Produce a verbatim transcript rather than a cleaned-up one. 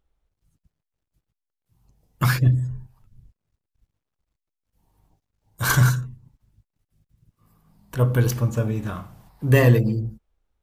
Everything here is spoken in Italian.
Troppe responsabilità. Deleghi.